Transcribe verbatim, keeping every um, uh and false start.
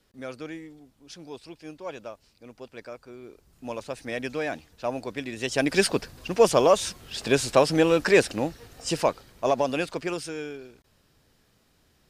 Mi-aș dori și în construcții în toate, dar eu nu pot pleca că m-a lăsat femeia de doi ani și am un copil de zece ani crescut. Și nu pot să-l las și trebuie să stau să mi-l cresc, nu? Ce fac? Îl abandonez copilul să...